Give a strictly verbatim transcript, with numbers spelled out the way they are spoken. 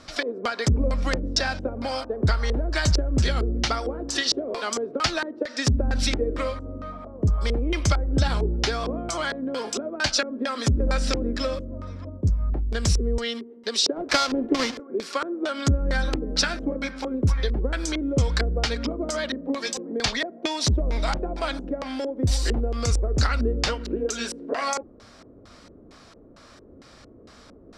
Face by the glove red chat and more. Them coming like a champion. But watch the show. Now me don't like check the stats, see they grow. Me impact loud. They all I know. Global champion, me still a solid glow. Them see me win, them shout come and do it. Me fans them loyal, chance will be full. Them run me local, but the club already prove it. Me we are too strong, other man can move it. In the mess of candy, no playlist fraud.